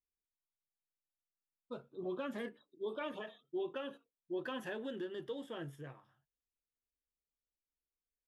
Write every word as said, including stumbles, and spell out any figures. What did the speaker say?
不，我刚才我刚才我刚我刚才问的那都算是啊。